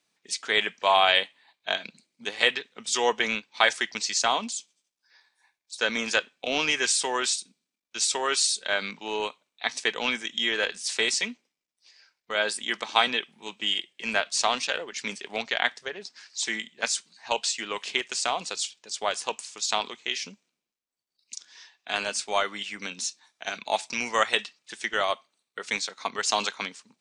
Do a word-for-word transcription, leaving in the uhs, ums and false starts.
is created by um, the head absorbing high frequency sounds. So that means that only the source, the source um, will activate only the ear that it's facing, whereas the ear behind it will be in that sound shadow, which means it won't get activated. So that helps you locate the sounds. That's that's why it's helpful for sound location, and that's why we humans um, often move our head to figure out where things are com where sounds are coming from.